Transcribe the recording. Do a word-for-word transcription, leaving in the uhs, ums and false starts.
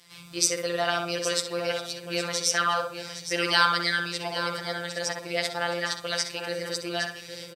y se celebrarán miércoles, jueves, viernes y sábado, pero ya mañana mismo comenzarán nuestras actividades paralelas con las que crece el festival.